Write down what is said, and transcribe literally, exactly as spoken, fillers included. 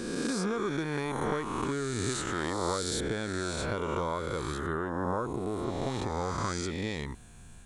It has never been made quite clear in history why the Spaniards had a dog that was very remarkable for pointing all kinds of game.